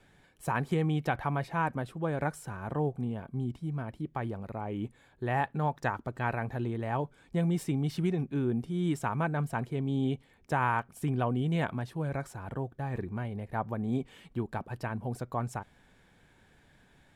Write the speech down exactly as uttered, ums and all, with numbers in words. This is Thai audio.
สารเคมีจากธรรมชาติมาช่วยรักษาโรคเนี่ยมีที่มาที่ไปอย่างไรและนอกจากปะการังทะเลแล้วยังมีสิ่งมีชีวิตอื่นๆที่สามารถนำสารเคมีจากสิ่งเหล่านี้เนี่ยมาช่วยรักษาโรคได้หรือไม่นะครับวันนี้อยู่กับอาจารย์พงศกรศักดิ์